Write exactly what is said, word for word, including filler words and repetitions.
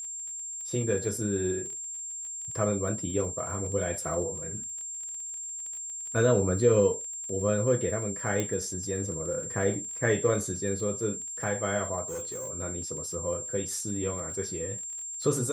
新的就是他们软体用法，他们会来找我们，那那我们就我们会给他们开一个时间什么的，开开一段时间，说这开发要花多久，那你什么时候可以试用啊？这些说实